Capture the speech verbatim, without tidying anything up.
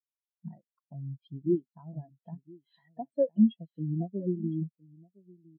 like on T V, stuff like that. That's so interesting. You never really, you never really